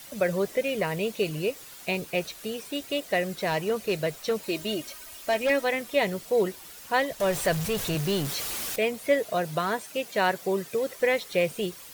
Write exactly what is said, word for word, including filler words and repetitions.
बढ़ोतरी लाने के लिए एन एच पी सी के कर्मचारियों के बच्चों के बीच पर्यावरण के अनुकूल फल और सब्जी के बीज, पेंसिल और बांस के चारकोल टूथब्रश जैसी